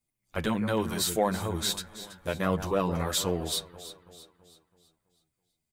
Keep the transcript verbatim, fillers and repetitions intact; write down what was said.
I don't know this foreign host that now dwell in our souls.